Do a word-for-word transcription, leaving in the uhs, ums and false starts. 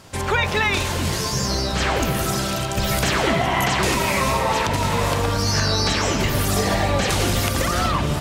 Quickly!